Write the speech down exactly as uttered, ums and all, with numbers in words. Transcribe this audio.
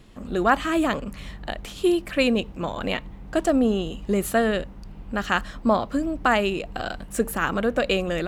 หรือว่าถ้าอย่างที่คลินิกหมอเนี่ยก็จะมีเลเซอร์นะคะหมอเพิ่งไปศึกษามาด้วยตัวเองเลย